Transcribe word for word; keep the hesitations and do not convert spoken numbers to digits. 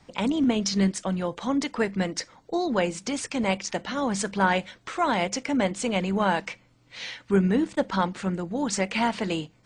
Any maintenance on your pond equipment, always disconnect the power supply prior to commencing any work. Remove the pump from the water carefully.